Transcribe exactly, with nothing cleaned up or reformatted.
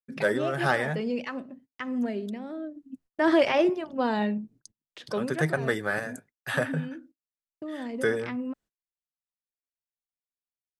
Cảm Đấy giác cũng giống hay là á. tự nhiên ăn ăn mì nó nó hơi ấy nhưng mà Ờ, cũng tôi rất thích ăn là mì mà. ừm hứm, đúng rồi, đúng rồi, Tôi ăn